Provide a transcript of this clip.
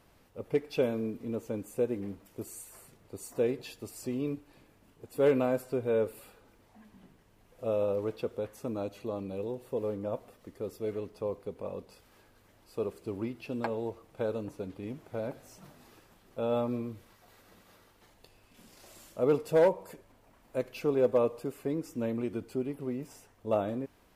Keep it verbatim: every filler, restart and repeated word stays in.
a picture in, in a sense, setting this, the stage, the scene. It's very nice to have uh, Richard Betts and Nigel Arnell following up, because they will talk about sort of the regional patterns and the impacts. Um, I will talk actually about two things, namely the two degrees line.